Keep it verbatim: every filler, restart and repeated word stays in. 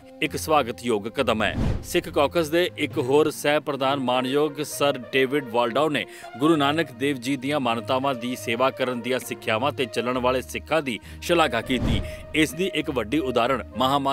ਇੱਕ ਸਵਾਗਤਯੋਗ ਕਦਮ ਹੈ। ਸਿੱਖ ਕੌਕਸ ਦੇ ਇੱਕ ਹੋਰ ਸਹਿ ਪ੍ਰਧਾਨ ਮਾਨਯੋਗ ਸਰ ਡੇਵਿਡ ਵਾਲਡਾਓ ਨੇ ਗੁਰੂ ਨਾਨਕ ਦੇਵ ਜੀ ਦੀਆਂ ਮਾਨਤਾਵਾਂ ਦੀ ਸੇਵਾ ਕਰਨ ਦੀਆਂ ਸਿੱਖਿਆਵਾਂ ਤੇ ਚੱਲਣ ਵਾਲੇ ਸਿੱਖਾਂ ਦੀ ਸ਼ਲਾਘਾ ਕੀਤੀ। ਇਸ ਦੀ ਇੱਕ ਵੱਡੀ ਉਦਾਹਰਣ ਮਹਾਮਾਰੀ